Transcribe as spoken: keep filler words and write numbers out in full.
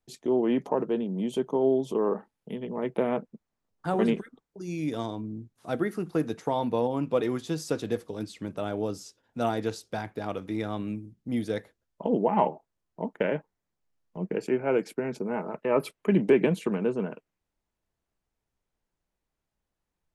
school, were you part of any musicals or anything like that? I was any... briefly, um, I briefly played the trombone, but it was just such a difficult instrument that I was that I just backed out of the um music. Oh wow, okay, okay. So you've had experience in that. Yeah, it's a pretty big instrument, isn't it?